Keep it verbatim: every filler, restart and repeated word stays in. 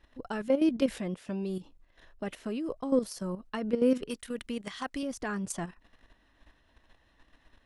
who are very different from me. But for you also, I believe it would be the happiest answer.